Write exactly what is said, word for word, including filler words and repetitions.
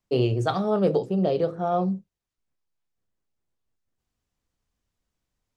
Kể rõ hơn về bộ phim đấy được không?